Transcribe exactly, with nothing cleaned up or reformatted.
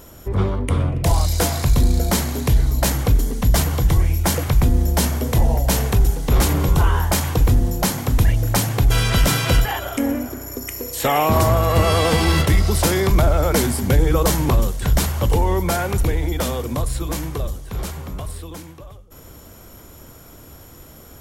Some people say man is made out of mud. A poor man's made out of muscle and blood. Muscle and blood.